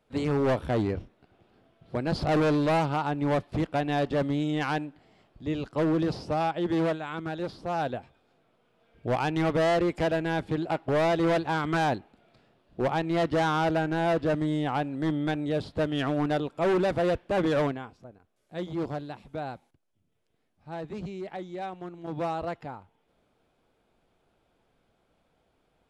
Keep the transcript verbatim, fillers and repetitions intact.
الذي هو خير، ونسأل الله أن يوفقنا جميعا للقول الصائب والعمل الصالح، وأن يبارك لنا في الأقوال والأعمال، وأن يجعلنا جميعا ممن يستمعون القول فيتبعون أحسنه. أيها الأحباب، هذه أيام مباركة